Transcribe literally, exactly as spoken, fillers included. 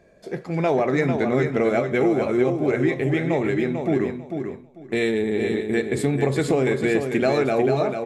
Es como un aguardiente, ¿no? Pero de, de uva, de uva pura. Es bien, es bien noble, bien puro. Eh, es un proceso de, de destilado de la uva